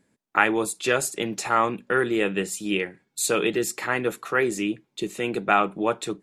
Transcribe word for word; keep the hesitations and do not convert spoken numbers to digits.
I was just in town earlier this year, so it is kind of crazy to think about what took